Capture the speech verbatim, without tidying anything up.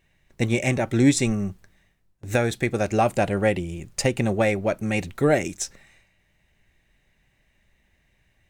then you end up losing those people that love that already, taking away what made it great.